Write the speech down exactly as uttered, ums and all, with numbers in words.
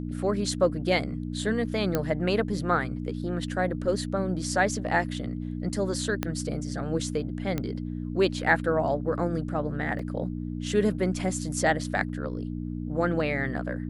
Before he spoke again, Sir Nathaniel had made up his mind that he must try to postpone decisive action until the circumstances on which they depended, which, after all, were only problematical, should have been tested satisfactorily, one way or another.